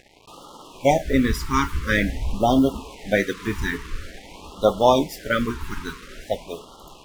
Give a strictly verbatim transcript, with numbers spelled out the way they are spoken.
Wrapped in a scarf and blown up by the blizzard, the boy scrambled for the support.